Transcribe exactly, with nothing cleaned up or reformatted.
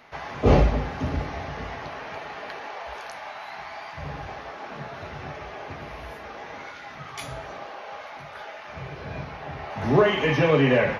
Great agility there.